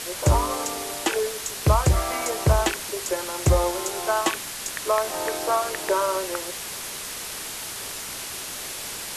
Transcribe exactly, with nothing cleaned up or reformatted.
If I lose like the Atlantic, then I'm going down like the sun shining.